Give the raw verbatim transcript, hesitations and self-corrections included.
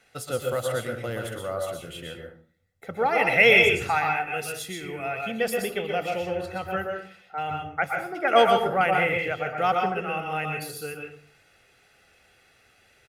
list of frustrating players to roster this year. Cabrian Hayes is high on that list, too. Uh, he missed the weekend with left shoulder discomfort. Um, I finally got over Cabrian Hayes, Jeff. I dropped him in an online. This is it.